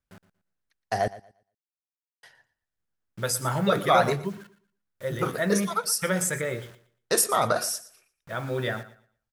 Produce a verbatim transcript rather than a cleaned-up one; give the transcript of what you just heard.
بس ما هم الله كده عليك. برضو. ال- الانمي اسمع بس، شبه السجاير. اسمع بس. يا عم قول يا عم.